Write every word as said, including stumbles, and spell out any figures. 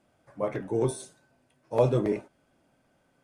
But it goes all the way.